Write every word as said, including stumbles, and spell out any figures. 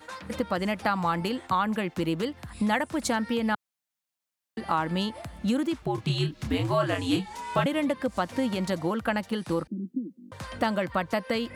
இரண்டாயிரத்து பதினெட்டாம் ஆண்டில் ஆண்கள் பிரிவில் நடப்பு சாம்பியன் ஆர்மி இறுதிப் போட்டியில் பெங்கால் அணியை பனிரெண்டுக்கு பத்து என்ற கோல் கணக்கில் தோற்கடித்து தங்கள் பட்டத்தை